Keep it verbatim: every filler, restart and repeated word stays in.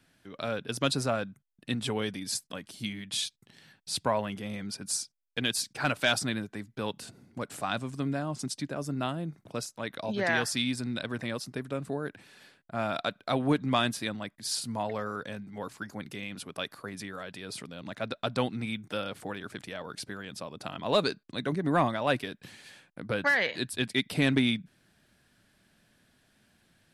Uh, as much as I enjoy these like huge, sprawling games, it's and it's kind of fascinating that they've built what five of them now since two thousand nine, plus like all yeah. the D L Cs and everything else that they've done for it. Uh, I I wouldn't mind seeing like smaller and more frequent games with like crazier ideas for them. Like I, I don't need the forty or fifty hour experience all the time. I love it. Like don't get me wrong, I like it, but right. it's it it can be.